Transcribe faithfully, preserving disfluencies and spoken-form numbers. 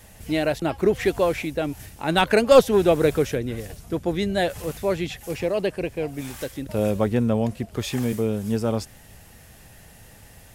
Nieraz na krów się kosi tam, a na kręgosłup dobre koszenie jest. Tu powinno otworzyć ośrodek rehabilitacyjny. Te bagienne łąki kosimy, by nie zaraz